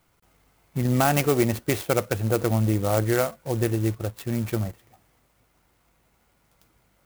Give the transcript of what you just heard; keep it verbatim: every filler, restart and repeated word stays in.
Il manico viene spesso rappresentato con dei vajra o delle decorazioni geometriche.